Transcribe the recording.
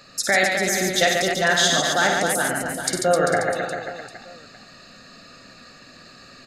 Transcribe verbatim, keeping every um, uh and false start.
Described his rejected national flag design to Beauregard.